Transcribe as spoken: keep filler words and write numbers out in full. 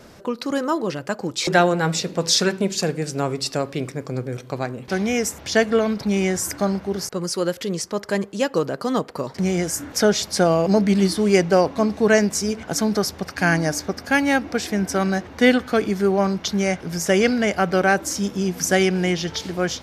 Kultury Małgorzata Kuć. Udało nam się po trzyletniej przerwie wznowić to piękne konopiołkowanie. To nie jest przegląd, nie jest konkurs. Pomysłodawczyni spotkań Jagoda Konopko. Nie jest coś, co mobilizuje do konkurencji, a są to spotkania. Spotkania poświęcone tylko i wyłącznie wzajemnej adoracji i wzajemnej życzliwości.